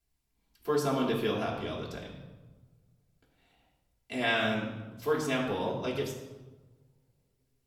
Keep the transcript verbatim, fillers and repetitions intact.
for someone to feel happy all the time. And for example, like if